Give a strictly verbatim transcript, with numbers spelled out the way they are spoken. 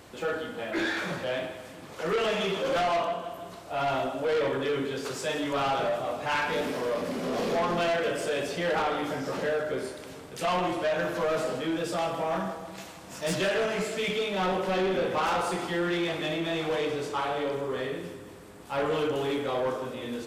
the turkey pen, okay? I really need to develop, uh, way overdue, just to send you out a, a packet or a, a form letter that says here how you can prepare, because it's always better for us to do this on farm. And generally speaking, I will tell you that biosecurity in many, many ways is highly overrated. I really believe I worked in the industry.